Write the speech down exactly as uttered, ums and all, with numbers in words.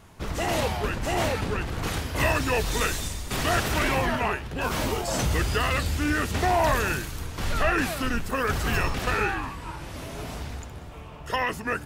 Hard break! Hard break! Learn your place! Back for your light! Worthless! The galaxy is mine! Taste an eternity of pain! Cosmic